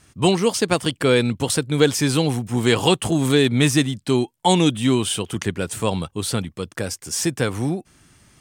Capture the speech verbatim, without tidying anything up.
Bonjour, c'est Patrick Cohen. Pour cette nouvelle saison, vous pouvez retrouver mes éditos en audio sur toutes les plateformes au sein du podcast C'est à vous.